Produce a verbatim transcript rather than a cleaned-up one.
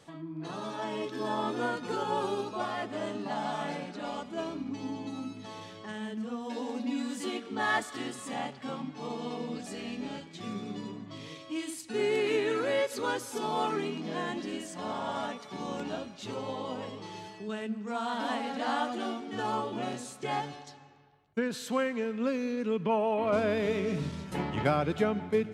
A night long ago, by the light of the moon, an old music master sat composing a tune. His spirits were soaring and his heart full of joy, when right out of nowhere stepped this swinging little boy. You gotta jump it